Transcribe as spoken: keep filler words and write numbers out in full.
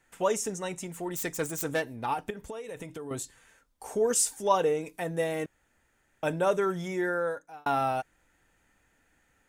Twice since nineteen forty-six has this event not been played. I think there was course flooding, and then another year, uh,